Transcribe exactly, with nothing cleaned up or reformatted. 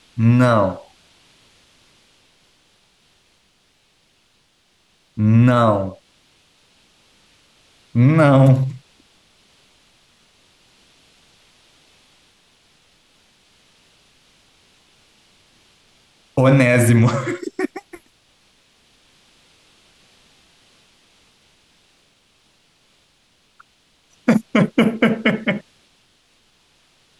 Não, não, não. Onésimo.